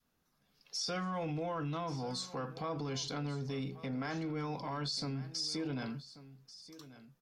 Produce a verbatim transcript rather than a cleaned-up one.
Several more novels were published under the Emanuel Arson pseudonym.